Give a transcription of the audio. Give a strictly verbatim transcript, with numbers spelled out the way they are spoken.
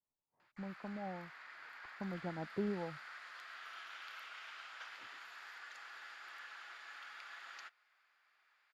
muy como, como llamativo.